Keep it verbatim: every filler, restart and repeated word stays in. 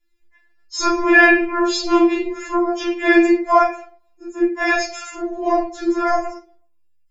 Separating or smoking from a gigantic pipe that then passed from one to the other.